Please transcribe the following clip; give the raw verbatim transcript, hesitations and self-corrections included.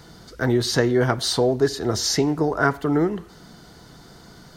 And you say you have sold this in a single afternoon?